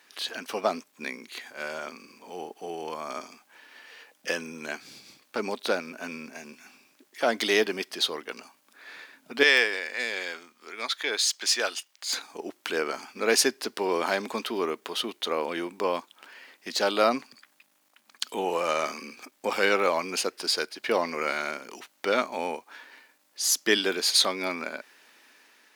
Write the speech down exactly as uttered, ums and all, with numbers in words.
en forventning eh, og, og en, på en måte en, en, en, ja, en glede midt i sorgen. Og det er ganske spesielt å oppleve. Når jeg sitter på heimekontoret på Sotra og jobber i kjelleren, og, og hører Anne sette seg til pianoet oppe og spille disse sangene